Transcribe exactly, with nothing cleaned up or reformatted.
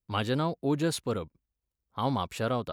म्हाजें नांव ओजस परब. हांव म्हापश्यां रावतां.